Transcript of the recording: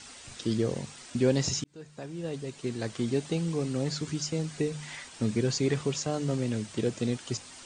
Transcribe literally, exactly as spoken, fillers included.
que yo, yo necesito esta vida ya que la que yo tengo no es suficiente, no quiero seguir esforzándome, no quiero tener que